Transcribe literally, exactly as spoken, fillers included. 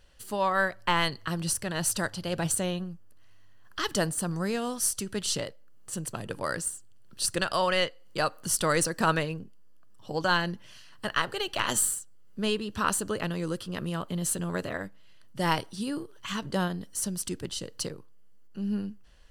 For, and I'm just going to start today by saying I've done some real stupid shit since my divorce. I'm just going to own it. Yep, the stories are coming. Hold on. And I'm going to guess, maybe, possibly, I know you're looking at me all innocent over there, that you have done some stupid shit too. Mm-hmm.